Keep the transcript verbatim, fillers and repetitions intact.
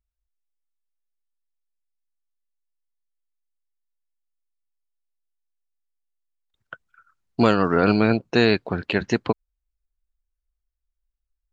Bueno, realmente cualquier tipo